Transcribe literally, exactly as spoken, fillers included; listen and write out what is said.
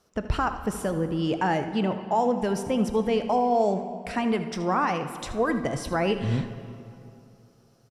the pop facility, uh, you know, all of those things, well, they all kind of drive toward this, right? Mm-hmm.